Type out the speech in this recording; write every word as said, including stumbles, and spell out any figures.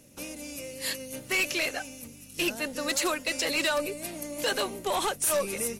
देख लेना, एक दिन तुम्हें छोड़कर चली जाऊंगी तो तुम बहुत रोगे।